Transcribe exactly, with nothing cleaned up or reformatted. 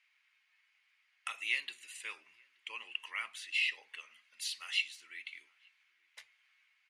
At the end of the film, Donald grabs his shotgun and smashes the radio.